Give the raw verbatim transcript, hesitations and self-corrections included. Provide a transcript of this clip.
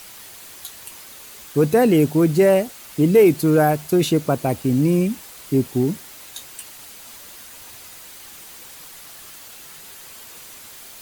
Hòtẹ́ẹ̀lì Èkó jẹ́ ilé ìtura tó ṣe pàtàkì ní Èkó.